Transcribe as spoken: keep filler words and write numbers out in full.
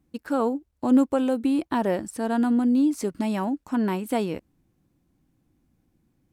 बिखौ अनुपलभि आरो चरणमनि जोबनायाव खननाय जायो।